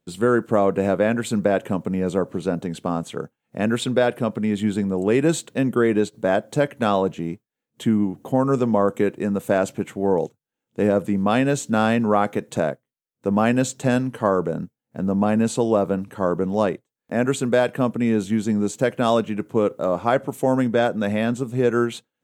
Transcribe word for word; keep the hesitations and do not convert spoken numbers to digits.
is very proud to have Anderson Bat Company as our presenting sponsor. Anderson Bat Company is using the latest and greatest bat technology to corner the market in the fast pitch world. They have the minus nine Rocket Tech, the minus ten Carbon, and the minus eleven Carbon Light. Anderson Bat Company is using this technology to put a high-performing bat in the hands of hitters